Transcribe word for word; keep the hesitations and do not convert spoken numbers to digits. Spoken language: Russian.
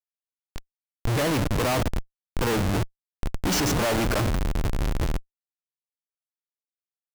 Гарик – брат Робби и сестра Вика.